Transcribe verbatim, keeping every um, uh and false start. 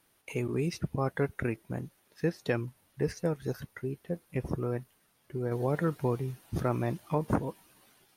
A wastewater treatment system discharges treated effluent to a water body from an outfall.